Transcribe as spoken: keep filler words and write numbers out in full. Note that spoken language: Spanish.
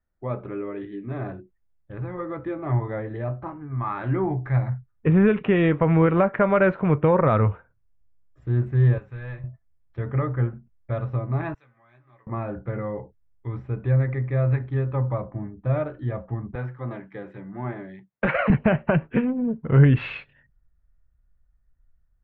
Cuatro el original. Ese juego tiene una jugabilidad tan maluca. Ese es el que para mover la cámara es como todo raro. Sí, sí, ese. Yo creo que el personaje se mueve normal, pero usted tiene que quedarse quieto para apuntar y apuntes con el que se mueve. Uy.